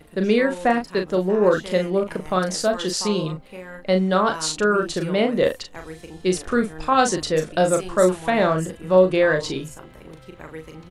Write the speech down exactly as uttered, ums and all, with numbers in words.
The mere fact that the Lord can look upon such a scene and not stir to mend it is proof positive of a profound vulgarity.